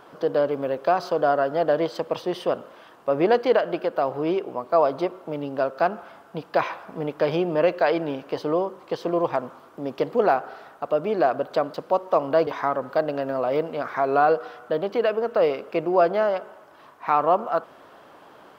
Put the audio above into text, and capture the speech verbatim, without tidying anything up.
dari mereka saudaranya dari sepersusuan. Apabila tidak diketahui, maka wajib meninggalkan nikah, menikahi mereka ini keseluruhan. Demikian pula apabila bercampur sepotong daging diharamkan dengan yang lain yang halal dan dia tidak mengetahui keduanya haram